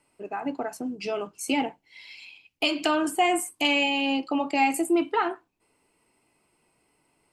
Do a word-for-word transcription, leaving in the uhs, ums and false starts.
verdad, de corazón, yo no quisiera. Entonces, eh, como que ese es mi plan.